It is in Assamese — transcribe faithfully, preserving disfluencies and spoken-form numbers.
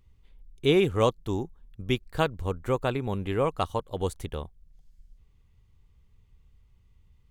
এই হ্ৰদটো বিখ্যাত ভদ্ৰকালী মন্দিৰৰ কাষত অৱস্থিত।